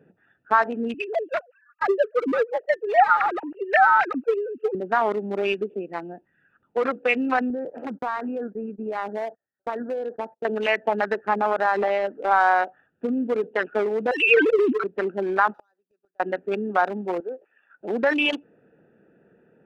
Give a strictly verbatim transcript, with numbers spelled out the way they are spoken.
பாதி மீதி அந்த குடும்பத்துல தான் ஒரு முறையீடு செய்யறாங்க. ஒரு பெண் வந்து பாலியல் ரீதியாக பல்வேறு கஷ்டங்களை தனது கணவரால ஆஹ் துன்புறுத்தல்கள் உடலியல் துன்புறுத்தல்கள் எல்லாம் பாதிக்கப்பட்ட அந்த பெண் வரும்போது உடலியல்